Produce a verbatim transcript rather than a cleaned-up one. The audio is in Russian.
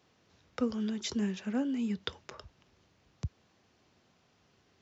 полуночная жара на ютуб